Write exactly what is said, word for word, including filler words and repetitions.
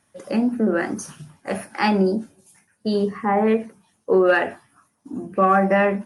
influence, if any, he held over border